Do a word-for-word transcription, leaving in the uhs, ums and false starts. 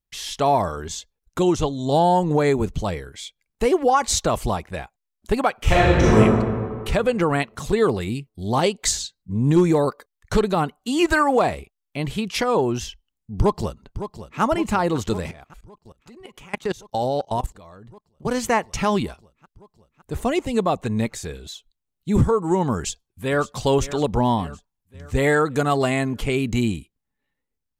stars goes a long way with players. They watch stuff like that. Think about Kevin Durant. Kevin Durant clearly likes New York. Could have gone either way, and he chose Brooklyn. Brooklyn. How many Brooklyn. titles do they have? Brooklyn. Didn't it catch us all off guard? What does that tell you? The funny thing about the Knicks is, you heard rumors. They're close to LeBron. They're going to land K D.